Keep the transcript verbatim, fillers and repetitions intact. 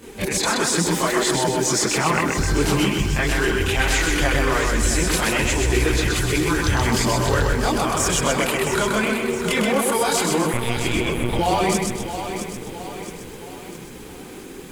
It's time to simplify your small business accounting. With me, accurately capture, categorize, and sync financial data to your favorite accounting software. I'm not such by the cable company. Get more for less and more quality.